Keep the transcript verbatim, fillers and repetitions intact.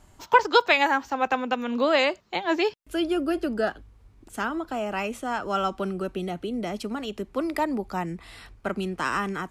of course gue pengen sama, sama teman-teman gue, ya nggak sih? Setuju, gue juga sama kayak Raisa, walaupun gue pindah-pindah, cuman itu pun kan bukan permintaan